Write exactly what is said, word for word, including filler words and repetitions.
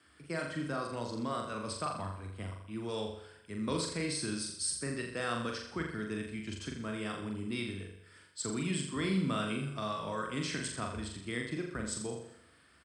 Take out two thousand dollars a month out of a stock market account. You will, in most cases, spend it down much quicker than if you just took money out when you needed it. So we use green money uh, or insurance companies to guarantee the principal.